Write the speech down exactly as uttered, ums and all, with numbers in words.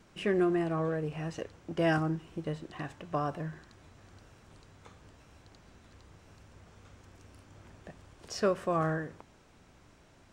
I'm sure Nomad already has it down. He doesn't have to bother. But so far,